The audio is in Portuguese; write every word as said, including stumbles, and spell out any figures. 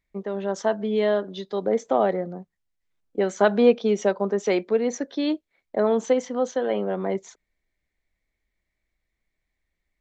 Então eu já sabia de toda a história, né. Eu sabia que isso ia acontecer e por isso que eu não sei se você lembra, mas